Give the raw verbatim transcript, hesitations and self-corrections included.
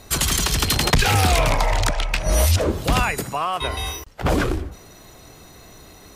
Why bother?